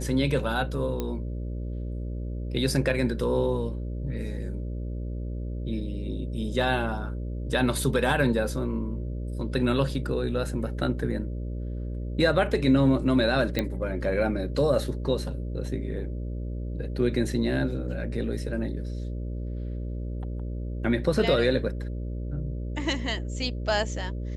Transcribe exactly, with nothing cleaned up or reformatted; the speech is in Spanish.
enseñé que rato, que ellos se encarguen de todo, eh, y, y ya, ya nos superaron, ya son, son tecnológicos y lo hacen bastante bien. Y aparte que no, no me daba el tiempo para encargarme de todas sus cosas, así que les tuve que enseñar a que lo hicieran ellos. A mi esposa claro. Todavía le cuesta. Sí pasa.